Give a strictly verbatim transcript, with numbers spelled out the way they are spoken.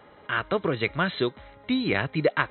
atau proyek masuk, dia tidak akan